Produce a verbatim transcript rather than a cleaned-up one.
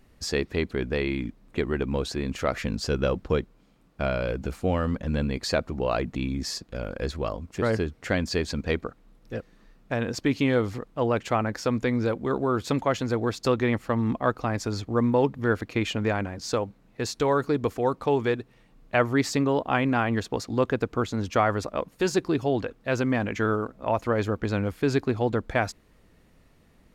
safe paper, they get rid of most of the instructions. So they'll put uh, the form and then the acceptable I Ds uh, as well, just right. to try and save some paper. Yep. And speaking of electronic, some things that we're, we're some questions that we're still getting from our clients is remote verification of the I nines. So historically, before COVID, every single I nine, you're supposed to look at the person's driver's, physically hold it as a manager, authorized representative, physically hold their pass.